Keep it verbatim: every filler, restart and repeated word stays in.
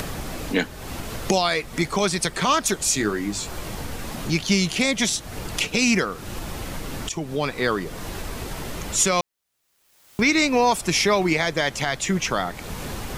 Yeah. But because it's a concert series, you, you can't just cater to one area. So leading off the show, we had that tattoo track.